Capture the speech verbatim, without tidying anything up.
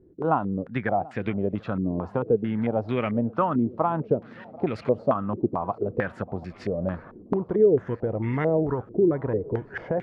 l'anno di grazia duemiladiciannove. Si tratta di Mirazura Mentoni in Francia, che lo scorso anno occupava la terza posizione. Un trionfo per Mauro Colagreco, chef